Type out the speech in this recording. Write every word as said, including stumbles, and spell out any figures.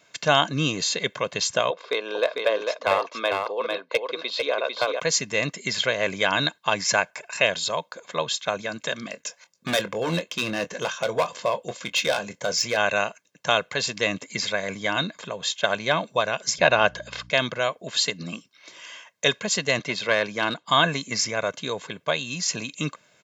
ta' nies ipprotestaw fil-belt ta' Melbourne kif iż-żjara tal-President Iżraeljan Isaac Herzog fl-Awstralja ntemmet. Melbourne kienet l-aħħar waqfa uffiċjali taż-żjara tal-President Iżraeljan fl-Awstralja wara żjarat f'Canberra u f'Sydney. Il-President Iżraeljan qal li ż-żjara tiegħu fil-pajjiż li